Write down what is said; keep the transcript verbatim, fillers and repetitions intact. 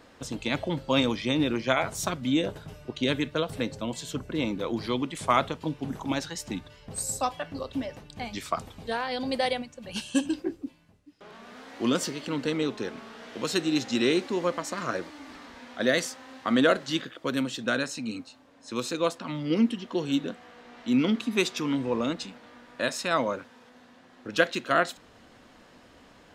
assim, quem acompanha o gênero já sabia o que ia vir pela frente, então não se surpreenda. O jogo, de fato, é para um público mais restrito. Só para piloto mesmo. É. De fato. Já eu não me daria muito bem. O lance aqui é que não tem meio termo. Ou você dirige direito ou vai passar raiva. Aliás, a melhor dica que podemos te dar é a seguinte. Se você gosta muito de corrida e nunca investiu num volante, essa é a hora. Project Cars